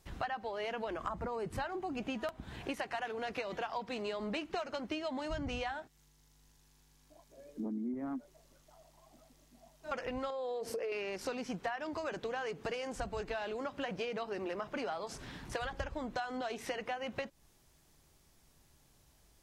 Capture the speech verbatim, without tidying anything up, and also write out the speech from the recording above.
para poder, bueno, aprovechar un poquitito y sacar alguna que otra opinión. Víctor, contigo, muy buen día. Buen día. Nos eh, solicitaron cobertura de prensa porque algunos playeros de emblemas privados se van a estar juntando ahí cerca de Pet